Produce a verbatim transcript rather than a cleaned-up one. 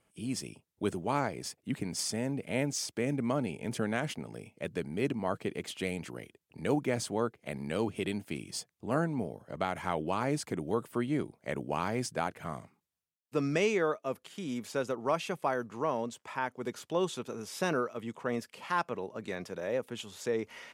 Easy. With Wise, you can send and spend money internationally at the mid-market exchange rate. No guesswork and no hidden fees. Learn more about how Wise could work for you at wise dot com. The mayor of Kyiv says that Russia fired drones packed with explosives at the center of Ukraine's capital again today. Officials say